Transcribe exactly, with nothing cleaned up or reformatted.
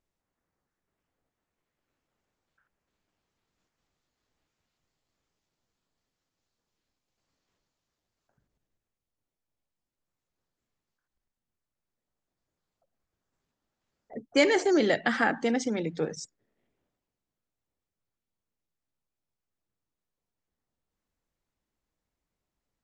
Tiene similar, ajá, tiene similitudes.